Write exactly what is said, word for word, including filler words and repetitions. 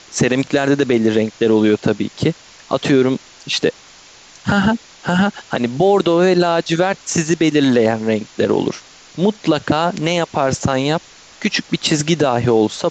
Seramiklerde de belli renkler oluyor tabii ki. Atıyorum işte hani bordo ve lacivert sizi belirleyen renkler olur. Mutlaka ne yaparsan yap, küçük bir çizgi dahi olsa